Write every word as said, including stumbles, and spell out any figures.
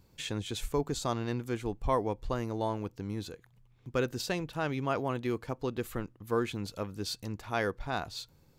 just focus on an individual part while playing along with the music. But at the same time, you might want to do a couple of different versions of this entire pass.